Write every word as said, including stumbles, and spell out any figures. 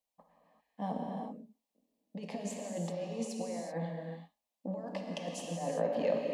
Um, because there are days where work gets the better of you.